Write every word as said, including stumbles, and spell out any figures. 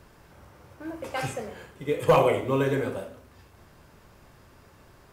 am na fi quatre semaines. waaw waay noonu lay demee ba.